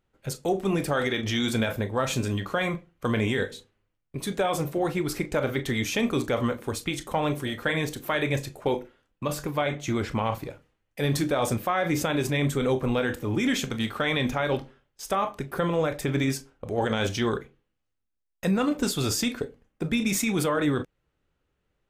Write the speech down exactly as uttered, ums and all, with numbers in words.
has openly targeted Jews and ethnic Russians in Ukraine for many years. In two thousand four, he was kicked out of Viktor Yushchenko's government for a speech calling for Ukrainians to fight against a, quote, Muscovite Jewish mafia. And in two thousand five, he signed his name to an open letter to the leadership of Ukraine entitled, Stop the Criminal Activities of Organized Jewry. And none of this was a secret. The B B C was already reporting